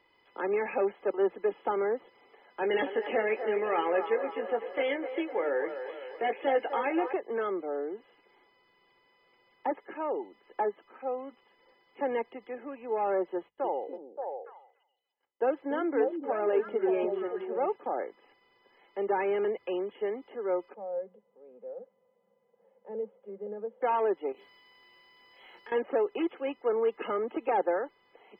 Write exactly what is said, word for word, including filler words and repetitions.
I'm your host, Elizabeth Summers. I'm an esoteric numerologist, which is a fancy word that says I look at numbers as codes, as codes connected to who you are as a soul. Those numbers correlate to the ancient tarot cards. And I am an ancient tarot card reader and a student of astrology. And so each week when we come together